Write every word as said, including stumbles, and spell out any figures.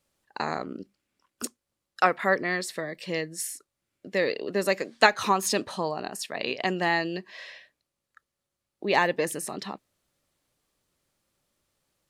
um, our partners, for our kids. There, there's like a, that constant pull on us, right? And then we add a business on top.